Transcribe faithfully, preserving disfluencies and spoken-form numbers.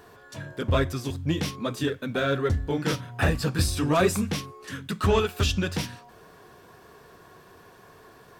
Der Beiter sucht niemand hier im Bad Rap Bunker. Alter, bist du Ryzen? Du Kohleverschnitt.